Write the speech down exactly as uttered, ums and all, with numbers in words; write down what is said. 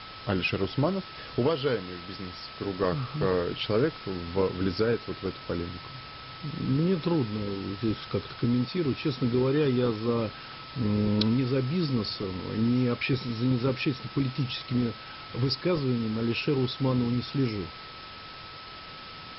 Алишер Усманов, уважаемый в бизнес-кругах угу. человек, влезает вот в эту полемику? Мне трудно здесь как-то комментировать. Честно говоря, я за, не за бизнесом, не, общественно, не за общественно-политическими высказываниями Алишера Усманова не слежу.